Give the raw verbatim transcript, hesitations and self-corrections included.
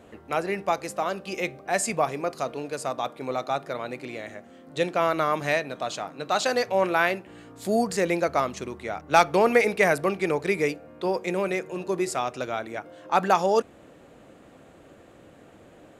नाजरीन, पाकिस्तान की एक ऐसी बाहिम्मत खातून के साथ आपकी मुलाकात करवाने के लिए आए हैं जिनका नाम है नताशा। नताशा ने ऑनलाइन फूड सेलिंग का काम शुरू किया। लॉकडाउन में इनके हस्बैंड की नौकरी गई तो इन्होंने उनको भी साथ लगा लिया। अब लाहौर